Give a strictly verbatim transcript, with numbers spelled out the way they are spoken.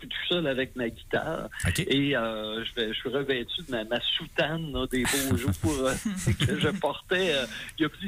puis tout seul avec ma guitare. Okay. Et euh, je, vais, je suis revêtu de ma, ma soutane là, des beaux jours euh, que je portais euh, il y a plus